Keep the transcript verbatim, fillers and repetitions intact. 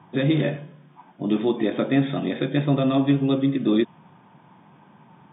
T R E, onde eu vou ter essa tensão. E essa tensão dá nove vírgula vinte e dois